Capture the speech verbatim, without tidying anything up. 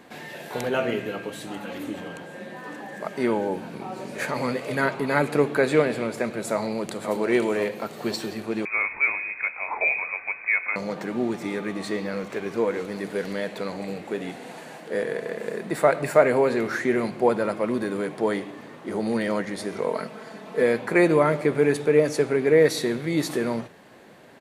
Come la vede la possibilità di fusione? Io, diciamo, in, in altre occasioni sono sempre stato molto favorevole a questo tipo di contributi, ridisegnano il territorio, quindi permettono comunque di, eh, di, fa, di fare cose e uscire un po' dalla palude dove poi i comuni oggi si trovano. Eh, credo anche per esperienze pregresse e viste, non